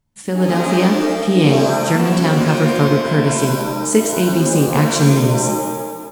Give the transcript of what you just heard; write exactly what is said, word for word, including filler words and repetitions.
Philadelphia, P A, Germantown cover photo courtesy, six A B C Action News.